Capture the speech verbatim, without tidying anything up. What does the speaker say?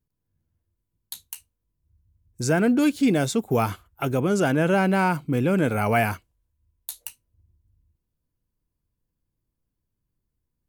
Zanen doki na sukuwa a gaban zanen rana mai launin rawaya.